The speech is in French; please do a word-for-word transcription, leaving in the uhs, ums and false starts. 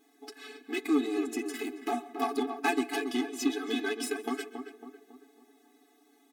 mais que les hésiterait pas pardon, à les claquer si jamais il y en a qui s'approchent.